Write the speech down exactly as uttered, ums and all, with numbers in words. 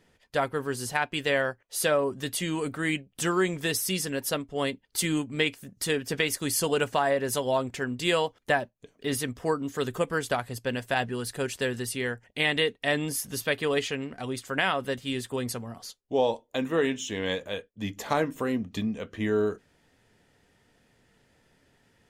Doc Rivers is happy there. So the two agreed during this season at some point to make to, to basically solidify it as a long-term deal that is important for the Clippers. Doc has been a fabulous coach there this year, and it ends the speculation, at least for now, that he is going somewhere else. Well, and very interesting, man, the time frame didn't appear